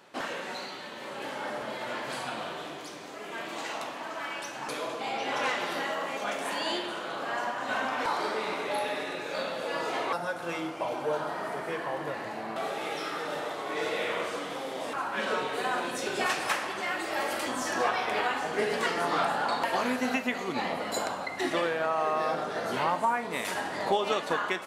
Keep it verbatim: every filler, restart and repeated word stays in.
它可以保温，也可以保冷。あれで出てくるの？どうや？やばいね。工場直結。